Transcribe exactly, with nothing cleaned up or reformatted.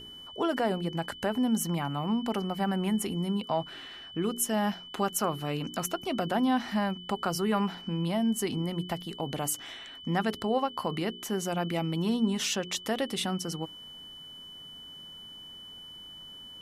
Ulegają jednak pewnym zmianom. Porozmawiamy między innymi o luce płacowej. Ostatnie badania pokazują między innymi taki obraz. Nawet połowa kobiet zarabia mniej niż cztery tysiące złotych.